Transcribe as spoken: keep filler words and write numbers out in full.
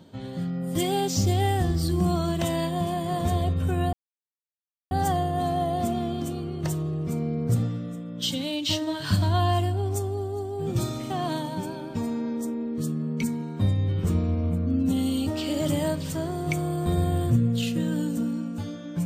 This is what I pray. Change my heart, oh God. Make it ever true.